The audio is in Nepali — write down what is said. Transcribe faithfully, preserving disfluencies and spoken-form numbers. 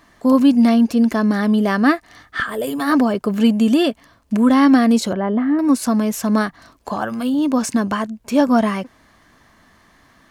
कोभिड नाइन्टिनका मामिलामा हालैमा भएको वृद्धिले बुढा मानिसहरूलाई लामो समयसम्म घरमै बस्न बाध्य गरायो।